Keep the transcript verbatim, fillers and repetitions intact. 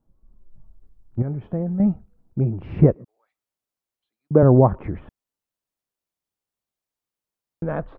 You understand me? Means shit. You better watch yourself. And that's